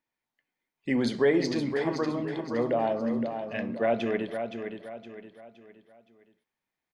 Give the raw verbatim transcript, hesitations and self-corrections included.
He was raised in Cumberland, Rhode Island, and graduated, graduated, graduated, graduated, graduated.